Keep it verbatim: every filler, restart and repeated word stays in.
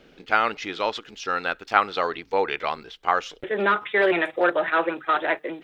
in town, and she is also concerned that the town has already voted on this parcel. This is not purely an affordable housing project, and